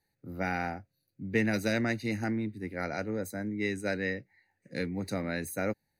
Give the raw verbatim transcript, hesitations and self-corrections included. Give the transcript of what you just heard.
و به نظر من که همین پیت قلعه رو اصلا یه ذره متمایزتر